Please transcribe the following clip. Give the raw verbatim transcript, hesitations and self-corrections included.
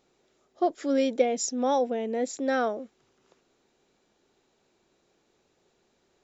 hopefully there is more awareness now